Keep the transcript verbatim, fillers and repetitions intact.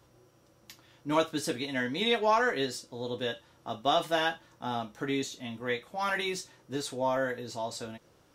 North Pacific Intermediate water is a little bit above that, um, produced in great quantities. This water is also